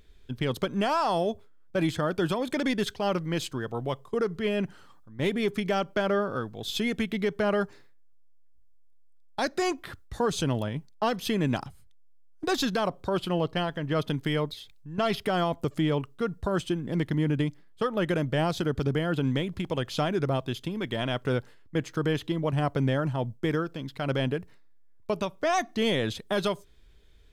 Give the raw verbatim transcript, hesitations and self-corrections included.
in Fields. But now that he's hurt, there's always going to be this cloud of mystery over what could have been, or maybe if he got better, or we'll see if he could get better. I think, personally, I've seen enough. This is not a personal attack on Justin Fields. Nice guy off the field, good person in the community, certainly a good ambassador for the Bears, and made people excited about this team again after Mitch Trubisky and what happened there and how bitter things kind of ended. But the fact is, as a